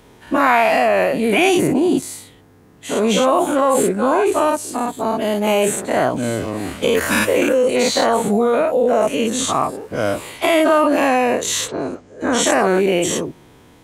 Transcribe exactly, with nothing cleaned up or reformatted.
Maar uh, je weet het niet. Sowieso geloof ik nooit wat, wat, wat men heeft verteld. Nee. Ik, ik wil eerst zelf horen om dat in te schatten. Ja. En dan uh, stellen we dit.